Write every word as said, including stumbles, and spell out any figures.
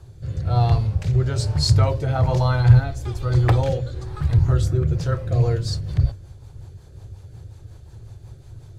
Um, we're just stoked to have a line of hats that's ready to roll, and personally with the Terp colors.